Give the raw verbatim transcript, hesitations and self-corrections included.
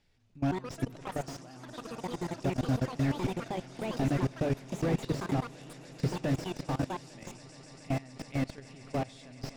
My trust and they were both gracious enough to spend some time with me and answer a few questions.